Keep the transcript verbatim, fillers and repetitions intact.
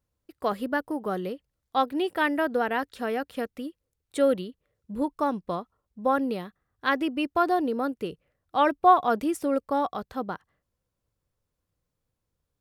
କହିବାକୁ ଗଲେ ଅଗ୍ନିକାଣ୍ଡ ଦ୍ୱାରା କ୍ଷୟକ୍ଷତି, ଚୋରି, ଭୂକମ୍ପ, ବନ୍ୟା ଆଦି ବିପଦ ନିମନ୍ତେ ଅଳ୍ପ ଅଧିଶୁଳ୍କ ଅଥବା